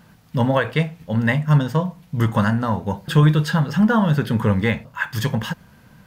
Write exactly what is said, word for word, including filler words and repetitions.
넘어갈 게 없네 하면서 물건 안 나오고, 저희도 참 상담하면서 좀 그런 게 아, 무조건 파